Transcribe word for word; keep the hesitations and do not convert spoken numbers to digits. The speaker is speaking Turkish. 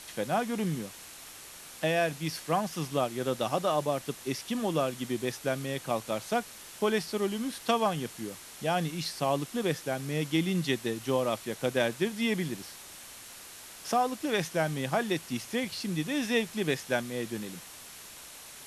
Fena görünmüyor. Eğer biz Fransızlar ya da daha da abartıp Eskimolar gibi beslenmeye kalkarsak kolesterolümüz tavan yapıyor. Yani iş sağlıklı beslenmeye gelince de coğrafya kaderdir diyebiliriz. Sağlıklı beslenmeyi hallettiysek şimdi de zevkli beslenmeye dönelim.